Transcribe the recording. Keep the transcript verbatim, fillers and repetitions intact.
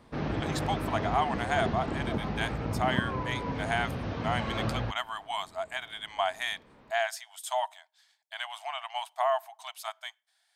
And he spoke for like an hour and a half. I edited that entire eight and a half, nine minute clip, whatever it was. I edited in my head as he was talking. And it was one of the most powerful clips, I think,